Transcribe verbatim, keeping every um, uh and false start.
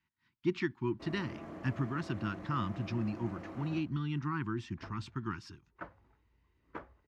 Get your quote today at Progressive dot com to join the over twenty-eight million drivers who trust Progressive.